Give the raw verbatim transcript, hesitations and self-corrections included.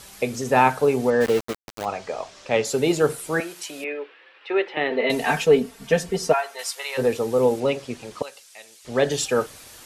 exactly where it is you want to go. Okay, so these are free to you to attend, and actually just beside this video there's a little link you can click and register